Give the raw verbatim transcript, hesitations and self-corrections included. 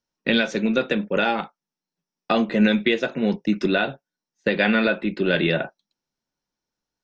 En la segunda temporada, aunque no empieza como titular, se gana la titularidad.